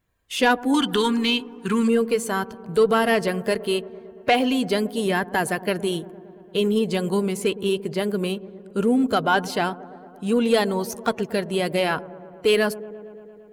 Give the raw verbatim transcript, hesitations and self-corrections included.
شاپور دوم نے رومیوں کے ساتھ دوبارہ جنگ کر کے پہلی جنگ کی یاد تازہ کر دی۔ انہی جنگوں میں سے ایک جنگ میں روم کا بادشاہ یولیانوس قتل کر دیا گیا۔ تیرہ